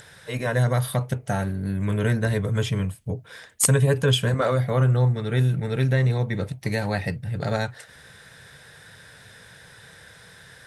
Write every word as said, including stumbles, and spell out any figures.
هيجي عليها بقى الخط بتاع المونوريل ده هيبقى ماشي من فوق. بس انا في حته مش فاهمها قوي، حوار ان هو المونوريل المونوريل ده يعني هو بيبقى في اتجاه واحد، هيبقى بقى